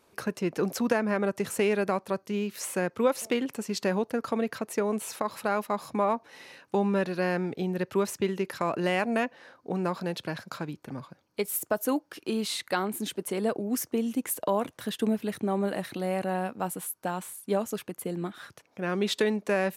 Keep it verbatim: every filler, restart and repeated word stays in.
Und zudem haben wir natürlich sehr ein attraktives Berufsbild. Das ist der Hotelkommunikationsfachfrau, Fachmann, wo man ähm, in einer Berufsbildung kann lernen und nachher entsprechend kann weitermachen kann. Jetzt Bazug ist ganz ein spezieller Ausbildungsort. Kannst du mir vielleicht noch einmal erklären, was es das ja, so speziell macht? Genau, wir stehen äh,